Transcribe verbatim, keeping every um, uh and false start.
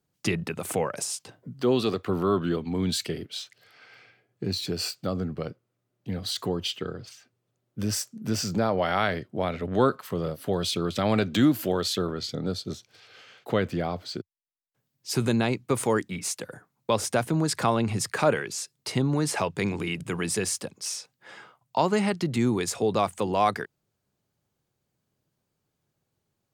did to the forest. Those are the proverbial moonscapes. It's just nothing but, you know, scorched earth. This this is not why I wanted to work for the Forest Service. I want to do Forest Service, and this is quite the opposite. So the night before Easter, while Stefan was calling his cutters, Tim was helping lead the resistance. All they had to do was hold off the loggers.